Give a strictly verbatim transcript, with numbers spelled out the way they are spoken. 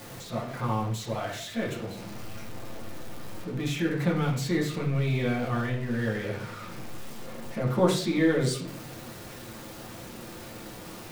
dot com slash schedule. But be sure to come out and see us when we uh, are in your area. And of course, Sierra is